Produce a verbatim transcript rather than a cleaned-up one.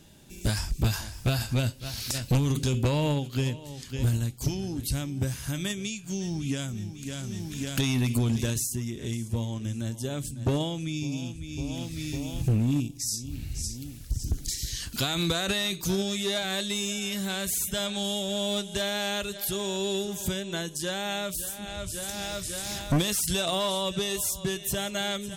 به به به به مرغ باغ ملکوتم به همه میگویم غیر گل دسته ایوان نجف بامی نیست. قنبر کوی علی هستم و در طوف نجف مثل آبس به تنم